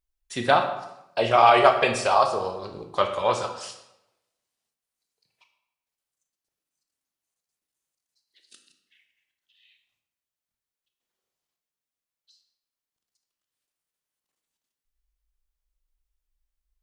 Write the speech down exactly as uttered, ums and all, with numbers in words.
Si sa? Hai già, hai già pensato qualcosa?